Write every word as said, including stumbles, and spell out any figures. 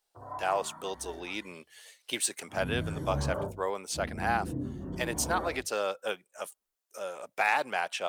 Dallas builds a lead and keeps it competitive, and the Bucks have to throw in the second half. And it's not like it's a a, a, a bad matchup